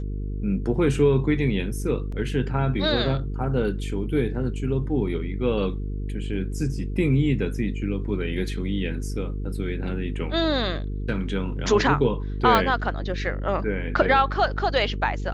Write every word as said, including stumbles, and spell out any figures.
嗯，不会说规定颜色，而是他，比如说他嗯他的球队、他的俱乐部有一个就是自己定义的自己俱乐部的一个球衣颜色，它作为它的一种嗯，象征。然主场后如果哦，那对可能就是嗯，客然对对，后客客队是白色。